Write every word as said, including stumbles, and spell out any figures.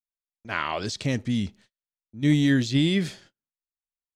No, this can't be New Year's Eve.